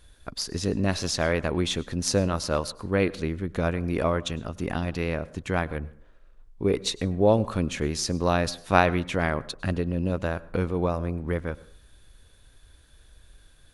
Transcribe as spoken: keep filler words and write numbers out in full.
Is it necessary that we should concern ourselves greatly regarding the origin of the idea of the dragon, which in one country symbolized fiery drought and in another overwhelming river?